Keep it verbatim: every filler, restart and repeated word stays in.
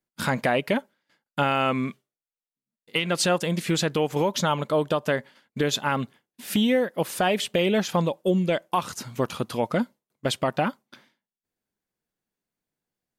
gaan kijken. Um, in datzelfde interview zei Dolph Rocks namelijk ook dat er dus aan vier of vijf spelers van de onder acht wordt getrokken bij Sparta.